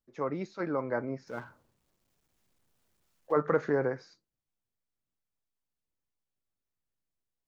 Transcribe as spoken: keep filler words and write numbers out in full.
chorizo y longaniza. ¿Cuál prefieres?